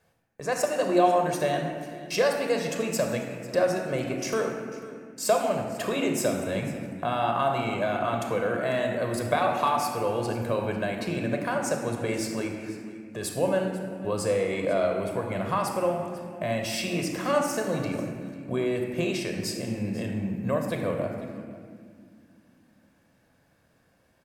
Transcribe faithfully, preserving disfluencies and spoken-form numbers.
Is that something that we all understand? Just because you tweet something doesn't make it true. Someone tweeted something uh, on the uh, on Twitter, and it was about hospitals and COVID nineteen, and the concept was basically this woman was a uh, was working in a hospital, and she is constantly dealing with patients in, in North Dakota